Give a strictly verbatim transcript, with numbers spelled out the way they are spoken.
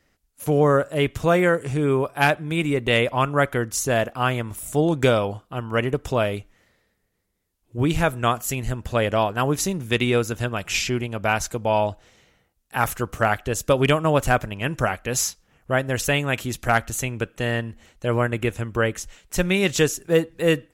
For a player who at Media Day on record said, I am full go, I'm ready to play, we have not seen him play at all. Now, we've seen videos of him like shooting a basketball after practice, but we don't know what's happening in practice, right? And they're saying like he's practicing, but then they're wanting to give him breaks. To me, it's just, it, it